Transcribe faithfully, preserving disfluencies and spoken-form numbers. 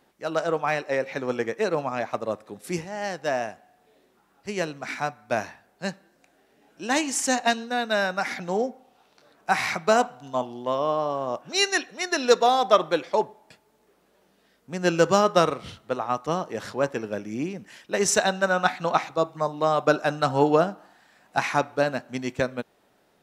يلا اقروا معايا الآية الحلوة اللي جاية، اقروا معايا حضراتكم. في هذا هي المحبة، ليس أننا نحن أحببنا الله. مين مين اللي بادر بالحب؟ مين اللي بادر بالعطاء يا اخواتي الغاليين؟ ليس أننا نحن أحببنا الله بل أنه هو أحبنا. مين يكمل؟